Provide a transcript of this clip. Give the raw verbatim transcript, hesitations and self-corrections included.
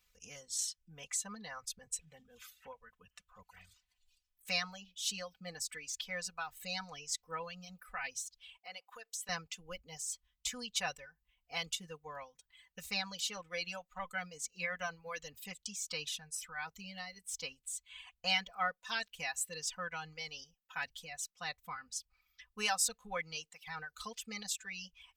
is make some announcements and then move forward with the program. Family Shield Ministries cares about families growing in Christ and equips them to witness to each other and to the world. The Family Shield radio program is aired on more than fifty stations throughout the United States, and our podcast that is heard on many podcast platforms. We also coordinate the Counter Cult Ministry